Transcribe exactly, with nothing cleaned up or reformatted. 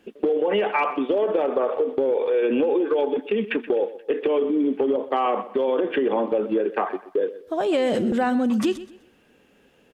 به عنوان ابزار در برخورد با نوع رابطه‌ای که با اتحادیه اروپا یا غرب داره کیهان قضیه رو تحریک کرد. آقای رحمانی، یک